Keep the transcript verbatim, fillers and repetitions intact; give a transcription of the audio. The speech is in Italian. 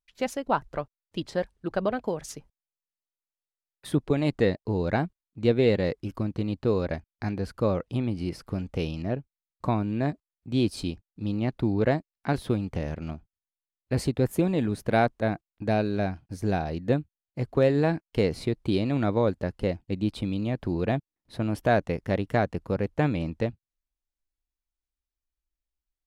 C S quattro, teacher Luca Bonacorsi. Supponete ora di avere il contenitore underscore images container con dieci miniature al suo interno. La situazione illustrata dalla slide è quella che si ottiene una volta che le dieci miniature sono state caricate correttamente